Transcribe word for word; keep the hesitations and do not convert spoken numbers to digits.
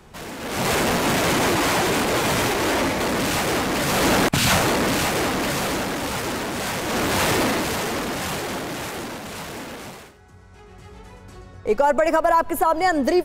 एक और बड़ी खबर आपके सामने, अंदरी